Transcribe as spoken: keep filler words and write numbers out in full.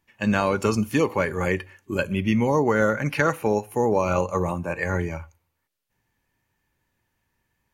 And now it doesn't feel quite right. Let me be more aware and careful for a while around that area.